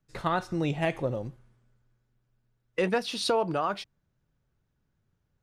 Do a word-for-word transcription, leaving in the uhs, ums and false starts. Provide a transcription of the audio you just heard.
constantly heckling him. And that's just so obnoxious.